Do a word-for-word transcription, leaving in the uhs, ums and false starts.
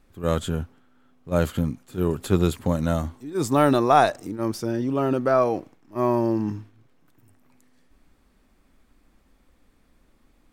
throughout your life to to this point now? You just learn a lot. You know what I'm saying? You learn about um,